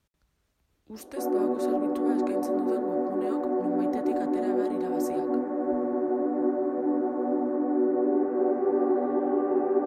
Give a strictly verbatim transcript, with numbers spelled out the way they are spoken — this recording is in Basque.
Ustez doako zerbitzua eskaintzen duten webguneok nonbaitetik atera behar irabaziak.